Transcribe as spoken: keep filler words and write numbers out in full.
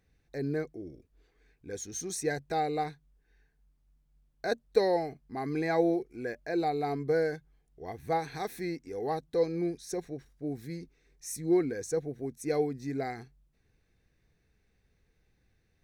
ene o. Le susu sia ta la, etɔ mamlɛawo le elalam be wòava hafi yewoatɔ nu seƒoƒovi siwo le seƒoƒotiawo dzi la.